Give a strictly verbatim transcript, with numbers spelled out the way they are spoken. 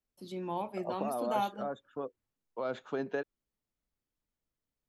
de imóveis, dá uma Opa, eu acho, estudada. acho que foi, eu acho que foi